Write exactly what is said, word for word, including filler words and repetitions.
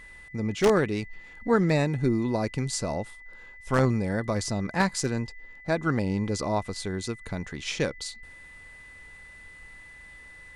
The majority were men who, like himself, thrown there by some accident, had remained as officers of country ships.